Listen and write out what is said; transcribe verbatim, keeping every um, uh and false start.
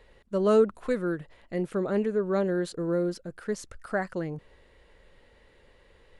The load quivered, and from under the runners arose a crisp crackling.